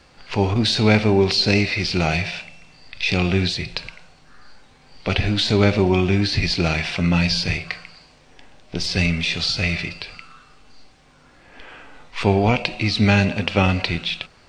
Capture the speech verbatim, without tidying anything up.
For whosoever will save his life shall lose it, but whosoever will lose his life for my sake, the same shall save it. For what is man advantaged